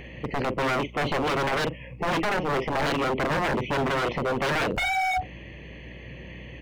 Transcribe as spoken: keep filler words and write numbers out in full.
Estas nacionalistas se habían a ver publicadas en el semanario Internado en diciembre del setenta y nueve.